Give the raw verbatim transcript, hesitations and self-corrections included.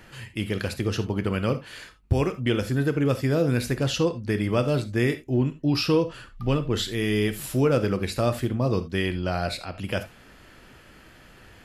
y que el castigo es un poquito menor, por violaciones de privacidad, en este caso derivadas de un uso, bueno, pues eh, fuera de lo que estaba firmado de las aplicaciones